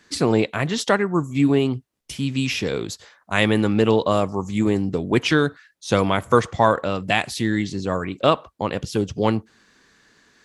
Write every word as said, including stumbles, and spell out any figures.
Recently, I just started reviewing T V shows. I am in the middle of reviewing The Witcher. So my first part of that series is already up on episodes one